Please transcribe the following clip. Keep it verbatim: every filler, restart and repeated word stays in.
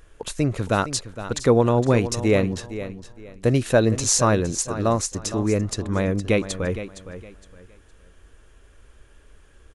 Think of that, but go on our way to the end. Then he fell into silence that lasted till we entered my own gateway.